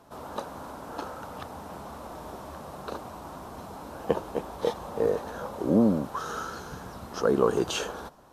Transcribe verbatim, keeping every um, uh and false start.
Ooh, trailer hitch.